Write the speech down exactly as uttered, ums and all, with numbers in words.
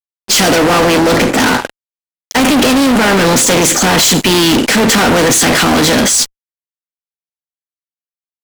each other while we look at that. I think any environmental studies class should be co-taught with a psychologist.